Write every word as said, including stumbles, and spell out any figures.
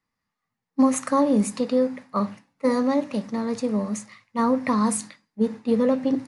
Moscow Institute of Thermal Technology was now tasked with developing